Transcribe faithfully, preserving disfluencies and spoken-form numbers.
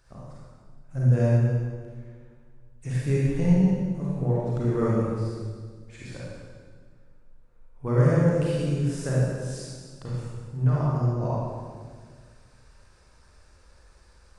And then, if the opinion of mortals be rose, she said, wherever the key sets doth not unlock,